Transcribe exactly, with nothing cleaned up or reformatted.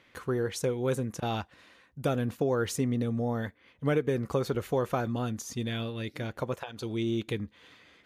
career. So it wasn't uh, done in four, see me no more. It might have been closer to four or five months, you know, like a couple of times a week. And